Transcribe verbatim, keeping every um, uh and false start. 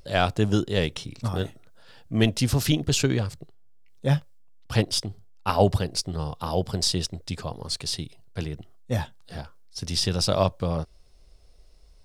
er, det ved jeg ikke helt. Men, men de får fint besøg i aften. Ja. Prinsen, arveprinsen og arveprinsessen, de kommer og skal se balletten. Ja. Ja. Så de sætter sig op og